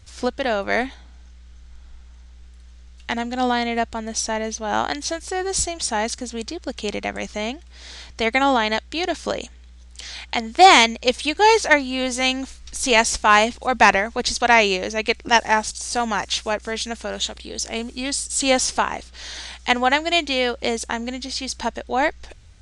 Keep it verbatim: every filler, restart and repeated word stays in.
flip it over, and I'm going to line it up on this side as well. And since they're the same size, because we duplicated everything, they're going to line up beautifully. And then, if you guys are using C S five or better, which is what I use, I get that asked so much, what version of Photoshop to use. I use C S five. And what I'm going to do is I'm going to just use Puppet Warp,